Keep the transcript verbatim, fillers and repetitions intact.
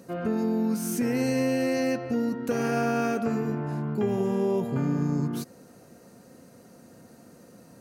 O sepultado corrupto.